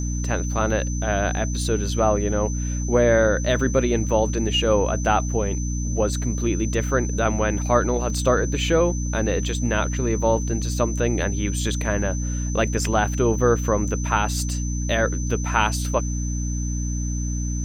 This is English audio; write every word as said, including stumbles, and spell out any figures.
tenth Planet uh, episode as well, you know, where everybody involved in the show at that point was completely different than when Hartnell had started the show, and it just naturally evolved into something, and he was just kind of like this leftover from the past, er- the past fuck